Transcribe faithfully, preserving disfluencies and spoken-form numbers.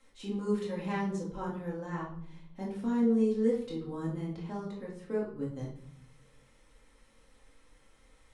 She moved her hands upon her lap and finally lifted one and held her throat with it.